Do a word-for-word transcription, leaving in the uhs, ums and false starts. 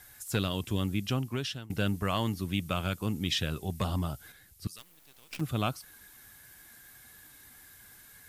Bestsellerautoren wie John Grisham, Dan Brown sowie Barack und Michelle Obama. Zusammen mit der deutschen Verlags